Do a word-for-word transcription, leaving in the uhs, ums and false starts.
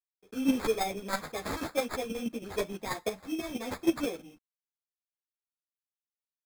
L'isola è rimasta sostanzialmente disabitata fino ai nostri giorni.